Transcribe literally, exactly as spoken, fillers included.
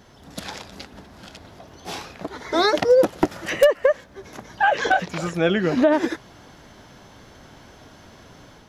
Du er så snäll, Hugo.